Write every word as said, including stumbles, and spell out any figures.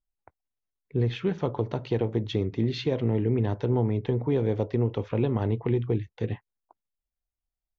Le sue facoltà chiaroveggenti gli si erano illuminate al momento in cui aveva tenuto fra le mani quelle due lettere.